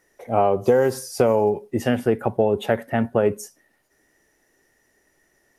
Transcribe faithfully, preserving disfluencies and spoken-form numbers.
uh, there's so essentially a couple of check templates